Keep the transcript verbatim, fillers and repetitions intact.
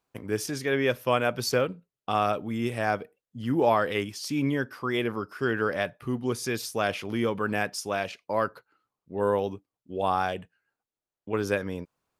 This is going to be a fun episode. Uh, we have you are a senior creative recruiter at Publicis slash Leo Burnett slash Arc Worldwide. What does that mean?